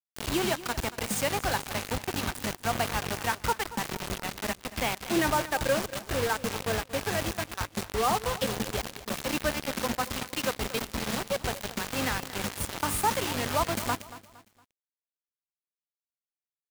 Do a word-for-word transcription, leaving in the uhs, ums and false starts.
Io li ho cotti a pressione con la Spybook di Master Pro by Carlo Bracco per farli venire ancora più teneri. Una volta pronti, frullatevi con la petola di patate, l'uovo e il ghiaccio. Riponete il composto in frigo per venti minuti e poi fermate in Hardens. Passateli nell'uovo sbattuto.